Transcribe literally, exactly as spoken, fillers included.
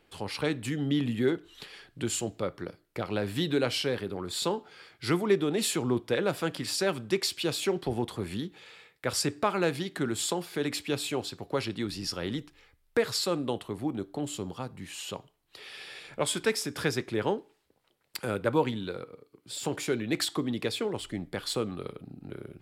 trancherait du milieu de son peuple. Car la vie de la chair est dans le sang, je vous l'ai donné sur l'autel afin qu'il serve d'expiation pour votre vie, car c'est par la vie que le sang fait l'expiation. C'est pourquoi j'ai dit aux Israélites, personne d'entre vous ne consommera du sang. Alors ce texte est très éclairant. Euh, d'abord, il euh, sanctionne une excommunication lorsqu'une personne euh,